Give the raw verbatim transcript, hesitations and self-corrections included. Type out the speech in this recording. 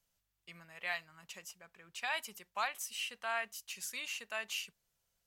именно реально начать себя приучать, эти пальцы считать, часы считать,